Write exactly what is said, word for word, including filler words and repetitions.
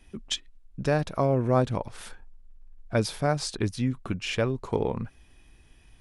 that are right off, as fast as you could shell corn.